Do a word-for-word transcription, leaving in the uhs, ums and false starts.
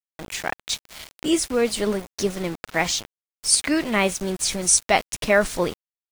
trudge. These words really give an impression. Scrutinize means to inspect carefully.